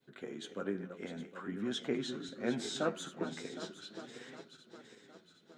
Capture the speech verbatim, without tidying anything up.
the case, but in, in previous cases and subsequent cases,